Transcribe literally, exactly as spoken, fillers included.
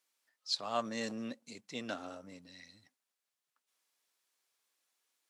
Swamin iti namine.